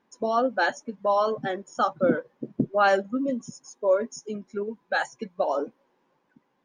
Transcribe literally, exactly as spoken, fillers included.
baseball, basketball, and soccer, while women's sports include basketball.